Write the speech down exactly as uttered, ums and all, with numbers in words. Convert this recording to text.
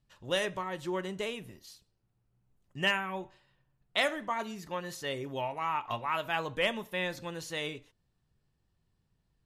led by Jordan Davis. Now, everybody's going to say, well, a lot, a lot of Alabama fans are going to say,